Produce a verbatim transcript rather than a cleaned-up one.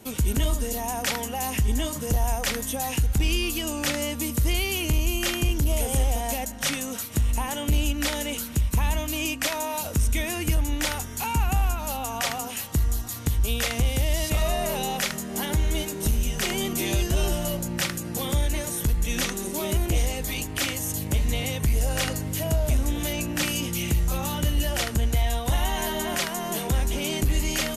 You know that I won't lie, you know that I will try to be your everything, yeah. 'Cause if I got you, I don't need money, I don't need cars, girl, you're my all, yeah, yeah. I'm into you, into you. Girl, no one else would do. With every kiss and every hug, you make me fall in love, and now I know I can't do the